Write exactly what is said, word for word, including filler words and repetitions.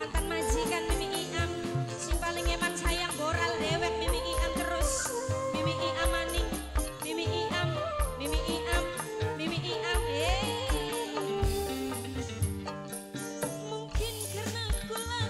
mantan majikan Mimi Iam sing paling eman sayang boral dewek Mimi Iam terus Mimi Iam maning Mimi Iam Mimi Iam Mimi Iam eh mungkin karena kula